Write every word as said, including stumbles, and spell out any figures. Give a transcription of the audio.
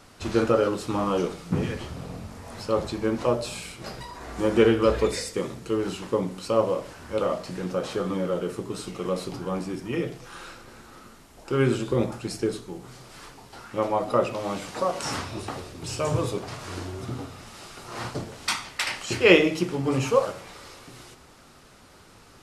Accidentarea lui Smana ieri. S-a accidentat și ne-a dereglat tot sistemul. Trebuie să jucăm Sava, era accidentat și el nu era refăcut o sută la sută, v-am zis de ieri. Trebuie să jucăm cu Cristescu. La marcaj nu am jucat. S-a văzut. Și e echipă bunișoară.